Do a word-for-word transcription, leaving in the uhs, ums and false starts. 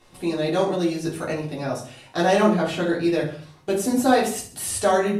and I don't really use it for anything else. And I don't have sugar either. But since I've started